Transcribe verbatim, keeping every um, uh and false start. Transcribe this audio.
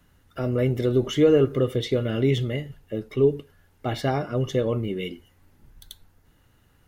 Amb la introducció del professionalisme, el club passà a un segon nivell.